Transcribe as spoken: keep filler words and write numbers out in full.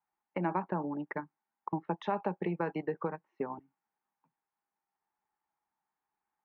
È navata unica, con facciata priva di decorazioni.